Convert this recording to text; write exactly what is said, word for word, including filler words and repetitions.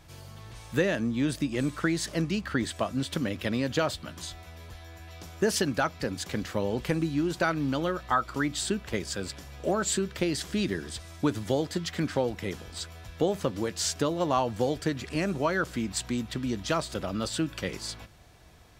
Then use the increase and decrease buttons to make any adjustments. This inductance control can be used on Miller ArcReach suitcases or suitcase feeders with voltage control cables, both of which still allow voltage and wire feed speed to be adjusted on the suitcase.